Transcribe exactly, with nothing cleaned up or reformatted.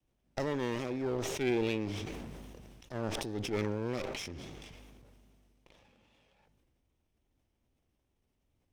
I don't know how you're feeling after the general election.